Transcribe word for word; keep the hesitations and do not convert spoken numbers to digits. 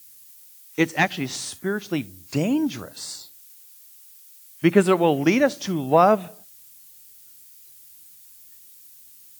It's actually spiritually dangerous because it will lead us to love